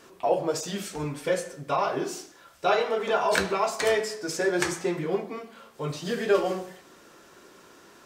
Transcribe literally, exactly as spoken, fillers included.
auch massiv und fest da ist. Da gehen wir wieder auf den Blastgate, dasselbe System wie unten und hier wiederum